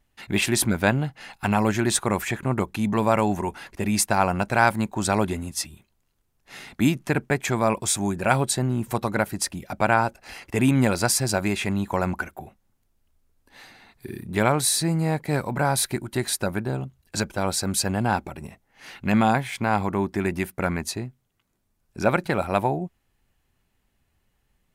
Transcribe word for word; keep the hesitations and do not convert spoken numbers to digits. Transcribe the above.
Vyšli jsme ven a naložili skoro všechno do Keeblova roveru, který stál na trávníku za loděnicí. Peter pečoval o svůj drahocenný fotografický aparát, který měl zase zavěšený kolem krku. Dělal jsi nějaké obrázky u těch stavidel? Zeptal jsem se nenápadně. Nemáš náhodou ty lidi v pramici? Zavrtěl hlavou